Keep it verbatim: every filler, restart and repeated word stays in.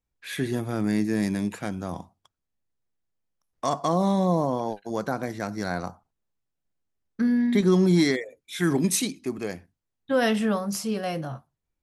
视线范围内能看到。哦哦，我大概想起来了，这个嗯，东西是容器，对不对？对，是容器一类的。